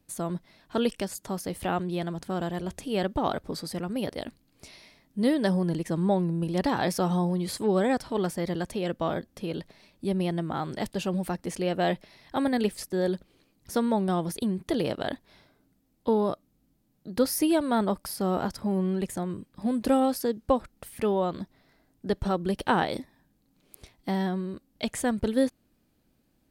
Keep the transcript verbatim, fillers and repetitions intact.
som har lyckats ta sig fram genom att vara relaterbar på sociala medier. Nu när hon är liksom mångmiljardär så har hon ju svårare att hålla sig relaterbar till gemene man eftersom hon faktiskt lever ja, men en livsstil som många av oss inte lever. Och då ser man också att hon, liksom, hon drar sig bort från the public eye. Um, exempelvis